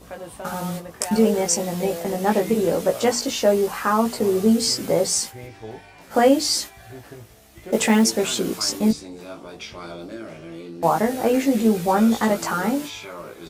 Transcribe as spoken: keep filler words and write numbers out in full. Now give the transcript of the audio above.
um, doing this in, a, in another video, but just to show you how to release this, place the transfer sheets in water. I usually do one at a time